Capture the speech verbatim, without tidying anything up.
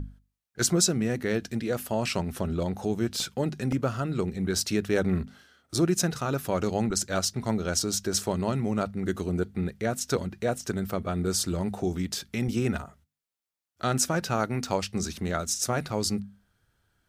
Es müsse mehr Geld in die Erforschung von Long-Covid und in die Behandlung investiert werden, so die zentrale Forderung des ersten Kongresses des vor neun Monaten gegründeten Ärzte- und Ärztinnenverbandes Long-Covid in Jena. An zwei Tagen tauschten sich mehr als zweitausend